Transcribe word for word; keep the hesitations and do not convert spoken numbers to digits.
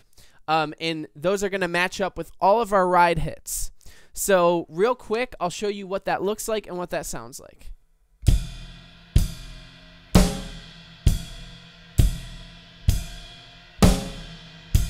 Um, and those are going to match up with all of our ride hits. So real quick, I'll show you what that looks like and what that sounds like.